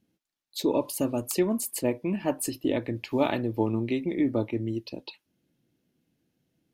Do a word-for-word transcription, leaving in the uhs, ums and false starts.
Zu Observationszwecken hat sich die Agentur eine Wohnung gegenüber gemietet.